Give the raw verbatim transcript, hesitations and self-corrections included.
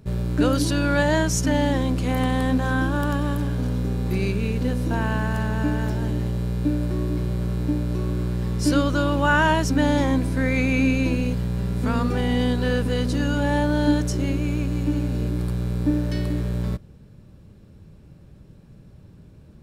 goes to rest and cannot be defied. So the wise man, freed from individuality,